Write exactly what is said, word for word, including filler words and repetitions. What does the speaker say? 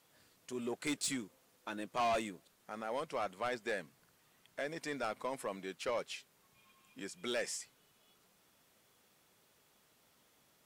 to locate you and empower you. And I want to advise them, anything that comes from the church is blessed.